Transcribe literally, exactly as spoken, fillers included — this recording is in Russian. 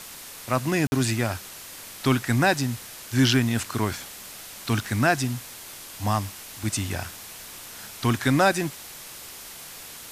Родные друзья, только на день движение в кровь, только на день ман бытия, только на день